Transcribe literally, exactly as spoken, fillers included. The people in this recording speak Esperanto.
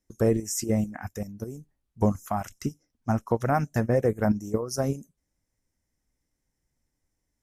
superi siajn atendojn, bonfarti, malkovrante vere grandiozajn